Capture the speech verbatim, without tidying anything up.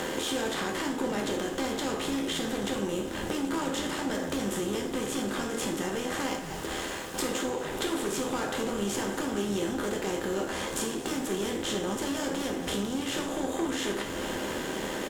需要查看购买者的带照片、身份证明，并告知他们电子烟对健康的潜在危害。最初，政府计划推动一项更为严格的改革，即电子烟只能在药店凭医生或护士